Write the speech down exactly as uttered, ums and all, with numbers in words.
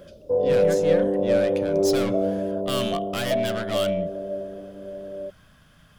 Yes. Here? Yeah, I can. So, um, I had never gone